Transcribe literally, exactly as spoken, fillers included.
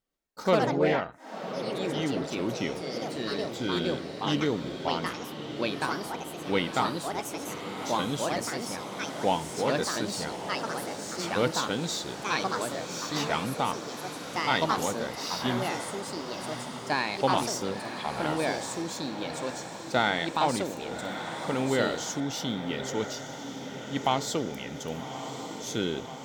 克伦威尔一五九九至一六五八年，伟大伟大诚实广博的思想和诚实强大爱国的心。托马斯·卡莱尔书信演说集，在奥利弗·克伦威尔书信演说集一八四五年中是